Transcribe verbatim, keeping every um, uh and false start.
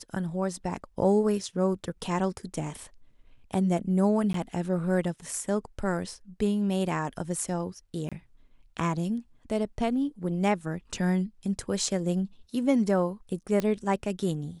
on horseback always rode their cattle to death, and that no one had ever heard of a silk purse being made out of a sow's ear, adding that a penny would never turn into a shilling even though it glittered like a guinea.